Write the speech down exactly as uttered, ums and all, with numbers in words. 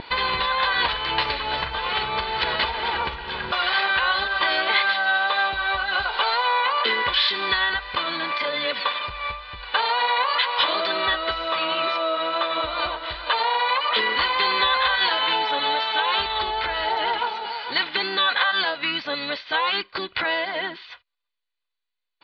Recycle press.